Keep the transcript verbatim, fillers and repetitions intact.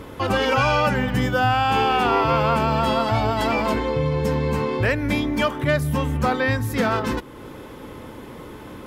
Poder olvidar de niño Jesús Valencia.